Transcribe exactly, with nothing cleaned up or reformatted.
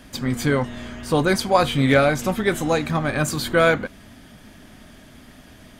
To me too. So thanks for watching, you guys. Don't forget to like, comment, and subscribe.